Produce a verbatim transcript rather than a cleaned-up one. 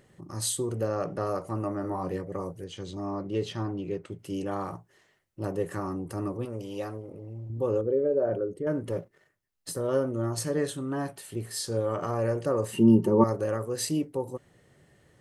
assurda da quando ho memoria proprio, cioè sono dieci anni che tutti la, la decantano, quindi an- boh, dovrei vederla. Ultimamente sto vedendo una serie su Netflix, ah, in realtà l'ho finita, guarda, era così poco